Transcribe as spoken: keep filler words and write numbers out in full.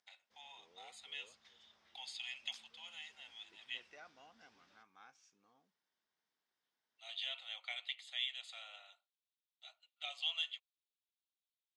Pô, Boa, massa boa. mesmo. Construindo teu futuro aí, né, Tem né, que Vini? meter a mão, né, mano? Na massa, senão. Não adianta, né? O cara tem que sair dessa. Da, da zona de